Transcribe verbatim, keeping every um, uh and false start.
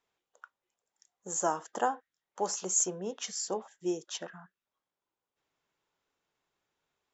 завтра после семи часов вечера